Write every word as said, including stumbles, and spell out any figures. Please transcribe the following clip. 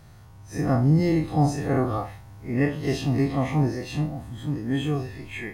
C'est un mini-écran encéphalographe et une application déclenchant des actions en fonction des mesures effectuées.